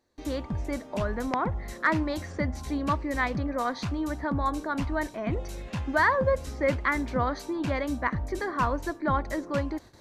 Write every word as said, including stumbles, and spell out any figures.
hate Sid all the more and makes Sid's dream of uniting Roshni with her mom come to an end? Well, with Sid and Roshni getting back to the house, the plot is going to